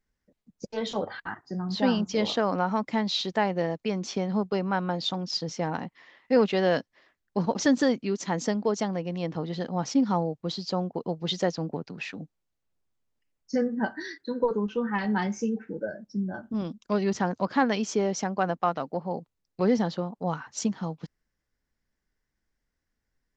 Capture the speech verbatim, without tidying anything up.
接受它，只能这顺应样说。接受，然后看时代的变迁会不会慢慢松弛下来。因为我觉得，我甚至有产生过这样的一个念头，就是哇，幸好我不是中国，我不是在中国读书。真的，中国读书还蛮辛苦的，真的。嗯，我有想，我看了一些相关的报道过后，我就想说，哇，幸好我不